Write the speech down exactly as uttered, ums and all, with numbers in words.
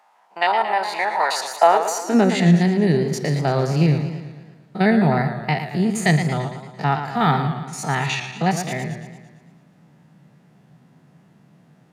No one knows your horse's thoughts, emotions, and moods as well as you. Learn more at feed sentinel dot com slash western.